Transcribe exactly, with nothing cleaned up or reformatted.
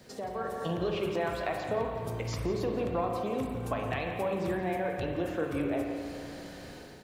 Ever English Exams Expo, exclusively brought to you by nine point oh niner English Review.